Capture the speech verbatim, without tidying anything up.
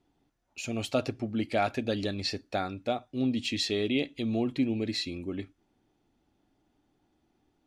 Sono state pubblicate dagli anni settanta undici serie e molti numeri singoli.